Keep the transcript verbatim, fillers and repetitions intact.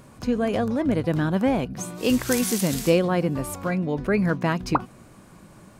to lay a limited amount of eggs. Increases in daylight in the spring will bring her back to